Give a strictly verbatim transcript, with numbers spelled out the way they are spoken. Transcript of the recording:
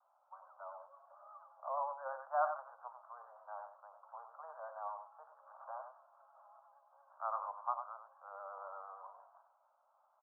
window. Oh, they're gathering some pretty nice and quickly. They're now six percent out of one hundred. Uh,